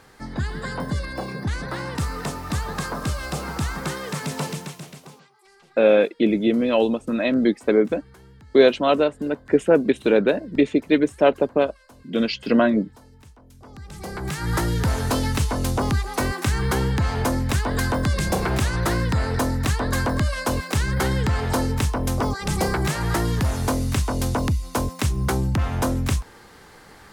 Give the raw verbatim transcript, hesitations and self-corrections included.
Eee, ilgimin olmasının en büyük sebebi, bu yarışmalarda aslında kısa bir sürede bir fikri bir startup'a dönüştürmen.